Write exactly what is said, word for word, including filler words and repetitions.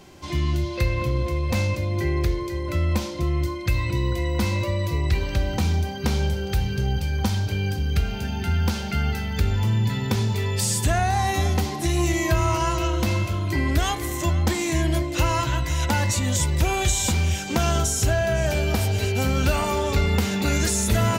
Push myself along with the stars.